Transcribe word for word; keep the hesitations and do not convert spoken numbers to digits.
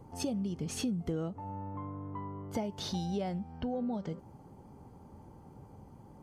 建立的信德，在体验多么的